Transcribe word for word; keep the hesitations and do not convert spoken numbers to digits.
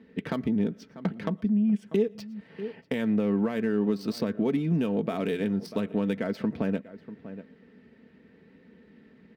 accompanies accompanies it, and the writer was just like, what do you know about it? And it's like one of the guys from Planet